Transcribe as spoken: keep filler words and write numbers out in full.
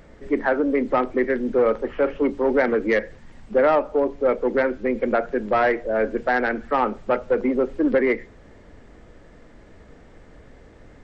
It hasn't been translated into a successful program as yet. There are, of course, uh, programs being conducted by uh, Japan and France, but uh, these are still very expensive.